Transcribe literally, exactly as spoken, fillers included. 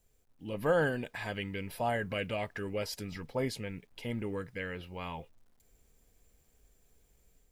Laverne, having been fired by Doctor Weston's replacement, came to work there as well.